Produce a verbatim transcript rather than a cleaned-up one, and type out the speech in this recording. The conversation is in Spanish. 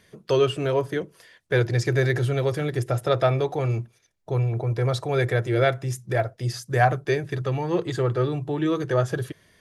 todo es un negocio, pero tienes que entender que es un negocio en el que estás tratando con, con, con temas como de creatividad, de, artis- de, artis- de arte, en cierto modo, y sobre todo de un público que te va a ser